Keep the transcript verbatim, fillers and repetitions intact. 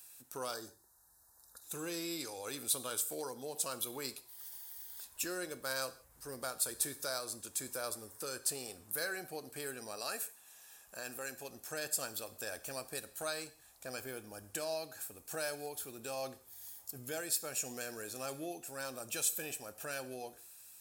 pray three or even sometimes four or more times a week during about, from about say two thousand to two thousand thirteen. Very important period in my life and very important prayer times up there. I came up here to pray, came up here with my dog for the prayer walks with the dog. Very special memories. And I walked around, I've just finished my prayer walk